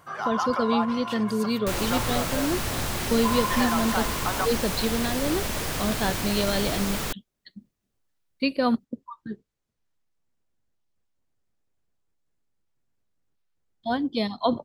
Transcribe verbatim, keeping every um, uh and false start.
परसों कभी भी ये तंदूरी रोटी भी ट्राई करना, कोई भी अपनी मनपसंद कोई सब्जी बना लेना, और साथ में ये वाले अन्य। ठीक है। और और क्या, और